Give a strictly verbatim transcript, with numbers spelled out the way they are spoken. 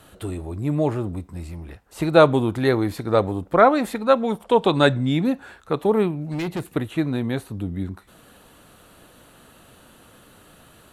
то его не может быть на земле. Всегда будут левые, всегда будут правые, всегда будет кто-то над ними, который метит в причинное место дубинкой.